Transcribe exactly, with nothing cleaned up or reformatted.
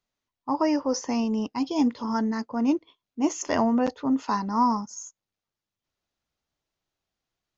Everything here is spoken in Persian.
آقای حسینی اگه امتحان نکنین نصف عمرتون فناست.